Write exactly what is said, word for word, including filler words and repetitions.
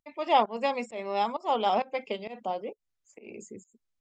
tiempo llevamos de amistad y no habíamos hablado de pequeño detalle. Sí, sí, sí.